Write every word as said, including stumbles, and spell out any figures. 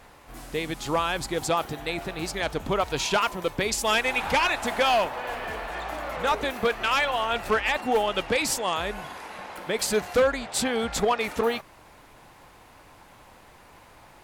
David drives, gives off to Nathan. He's going to have to put up the shot from the baseline, and he got it to go. Nothing but nylon for Ekwonu on the baseline. Makes it thirty-two twenty-three.